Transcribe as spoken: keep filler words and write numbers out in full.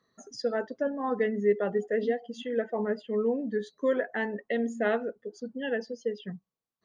Sera totalement organisé par des stagiaires qui suivent la formation longue de Skål and M S A V pour soutenir l'association.